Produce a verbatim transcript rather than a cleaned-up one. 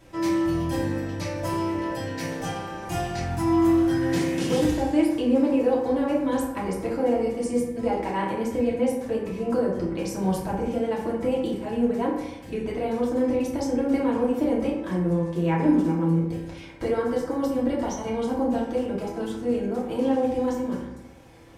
Buenas tardes y bienvenido una vez más al Espejo de la Diócesis de Alcalá en este viernes veinticinco de octubre. Somos Patricia de la Fuente y Javi Úbeda y hoy te traemos una entrevista sobre un tema algo diferente a lo que hablamos normalmente. Pero antes, como siempre, pasaremos a contarte lo que ha estado sucediendo en la última semana.